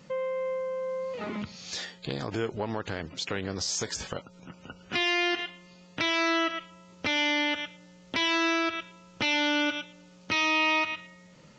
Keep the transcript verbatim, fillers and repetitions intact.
Okay, I'll do it one more time, starting on the sixth fret.